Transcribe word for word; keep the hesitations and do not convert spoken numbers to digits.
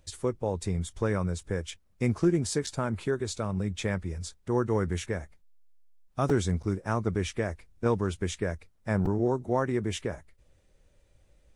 Football teams play on this pitch, including six-time Kyrgyzstan League champions, Dordoy Bishkek. Others include Alga Bishkek, Ilbers Bishkek, and Ruor Guardia Bishkek.